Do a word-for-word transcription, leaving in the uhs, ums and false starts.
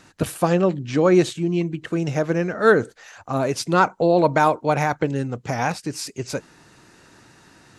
the final joyous union between heaven and earth. Uh, it's not all about what happened in the past. It's it's a